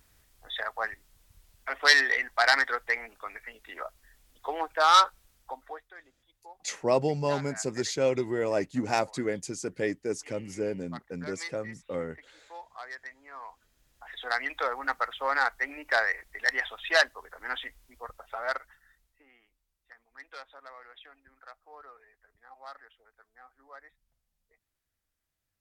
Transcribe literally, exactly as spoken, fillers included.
O sea, cuál, cuál fue el, el parámetro técnico en definitiva. Y cómo está compuesto el equipo. Trouble moments of the show to where like you have to anticipate this comes in and, and this comes, or... Este equipo había tenido asesoramiento de alguna persona técnica de, del área social, porque también nos importa saber si, si al momento de hacer la evaluación de un RAFOR o de determinados barrios o determinados lugares,